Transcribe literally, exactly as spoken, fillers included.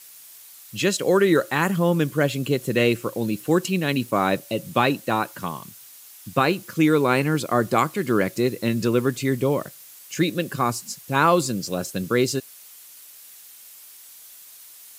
Just order your at-home impression kit today for only fourteen ninety-five at Byte dot com. Byte clear liners are doctor-directed and delivered to your door. Treatment costs thousands less than braces.